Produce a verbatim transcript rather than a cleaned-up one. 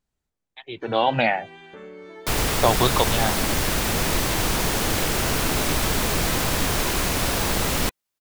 Thế thì tôi đố ông nè, câu cuối cùng nha.